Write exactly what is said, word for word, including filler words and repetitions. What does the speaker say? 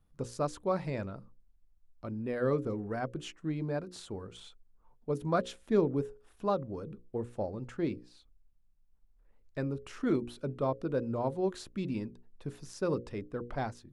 The Susquehanna, a narrow though rapid stream at its source, was much filled with floodwood or fallen trees, and the troops adopted a novel expedient to facilitate their passage.